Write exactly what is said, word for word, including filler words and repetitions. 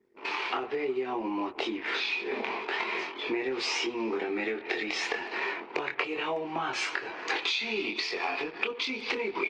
Avea ea un motiv. Mereu singură, mereu tristă. Parcă era o mască. Dar ce îi lipsea? Avea tot ce-i trebuie.